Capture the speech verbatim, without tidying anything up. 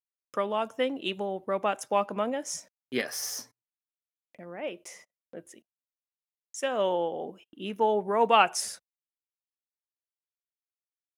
prologue thing? Evil robots walk among us? Yes. All right. Let's see. So, evil robots.